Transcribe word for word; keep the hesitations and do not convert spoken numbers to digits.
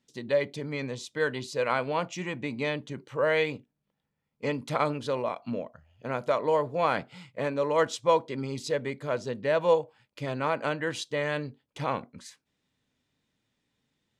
today to me in the Spirit. He said, I want you to begin to pray in tongues a lot more. And I thought, Lord, why? And the Lord spoke to me. He said, because the devil cannot understand tongues.